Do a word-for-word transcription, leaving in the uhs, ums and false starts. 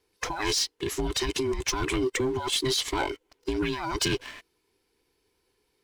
twice before taking my children to watch this film. In reality,